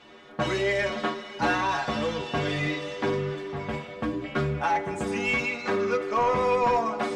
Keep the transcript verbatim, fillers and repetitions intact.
Where I away, I can see the coast.